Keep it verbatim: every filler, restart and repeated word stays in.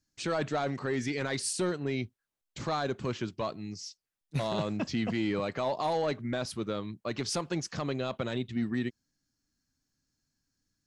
sure I drive him crazy, and I certainly try to push his buttons on T V. Like I'll, I'll like mess with him. Like if something's coming up and I need to be reading